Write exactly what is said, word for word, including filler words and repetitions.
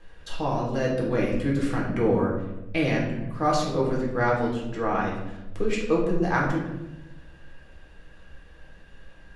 Todd led the way through the front door and, crossing over the graveled drive, pushed open the outer